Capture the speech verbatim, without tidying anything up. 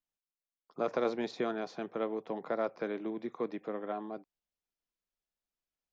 La trasmissione ha sempre avuto un carattere ludico di programma